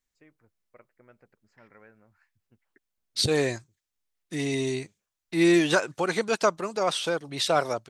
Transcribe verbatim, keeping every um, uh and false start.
Sí, pues prácticamente te puse al revés, ¿no? De Sí. hecho, Y, y ya, por ejemplo, esta pregunta va a ser bizarra,